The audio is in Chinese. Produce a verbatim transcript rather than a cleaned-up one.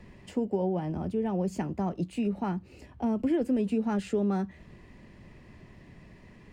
出国玩哦，就让我想到一句话，呃，不是有这么一句话说吗？